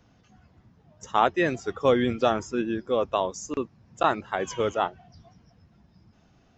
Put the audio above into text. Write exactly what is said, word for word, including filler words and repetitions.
茶店子客运站是一个岛式站台车站。